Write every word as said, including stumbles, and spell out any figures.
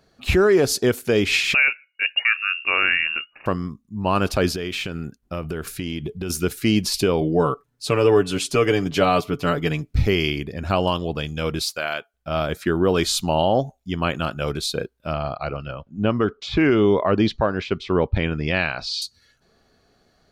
Curious if they sh- from monetization of their feed, does the feed still work? So in other words, they're still getting the jobs, but they're not getting paid. And how long will they notice that? Uh, if you're really small, you might not notice it. Uh, I don't know. Number two, are these partnerships a real pain in the ass?